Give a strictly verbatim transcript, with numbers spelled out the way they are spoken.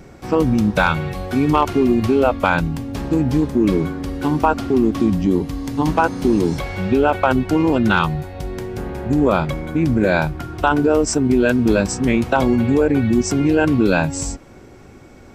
Feel bintang, lima puluh delapan, tujuh puluh, empat puluh tujuh, empat puluh, delapan puluh enam. dua. Libra, tanggal sembilan belas Mei tahun dua ribu sembilan belas.